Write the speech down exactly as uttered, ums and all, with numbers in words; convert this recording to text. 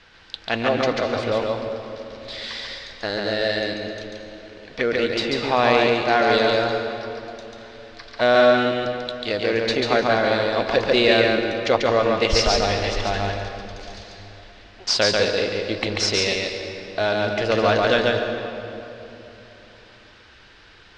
and not drop on the floor. And then build a too high barrier. Um, yeah, build a too high barrier. I'll put the um, dropper on this side this time, so that it, you can see it. Because um, otherwise, I don't.